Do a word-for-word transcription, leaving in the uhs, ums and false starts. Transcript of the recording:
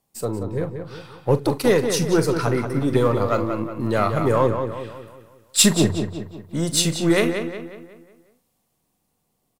있었는데요. 어떻게 지구에서 달이 분리되어 나갔냐 하면 지구, 이 지구의